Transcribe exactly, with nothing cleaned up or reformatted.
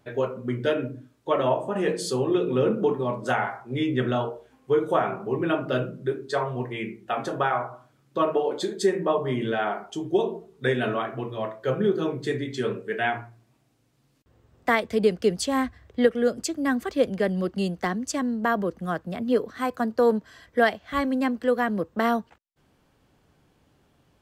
quận Bình Tân, qua đó phát hiện số lượng lớn bột ngọt giả nghi nhập lậu với khoảng bốn mươi lăm tấn đựng trong một nghìn tám trăm bao. Toàn bộ chữ trên bao bì là Trung Quốc. Đây là loại bột ngọt cấm lưu thông trên thị trường Việt Nam. Tại thời điểm kiểm tra, lực lượng chức năng phát hiện gần một nghìn tám trăm bao bột ngọt nhãn hiệu hai con tôm loại hai mươi lăm ki lô gam một bao.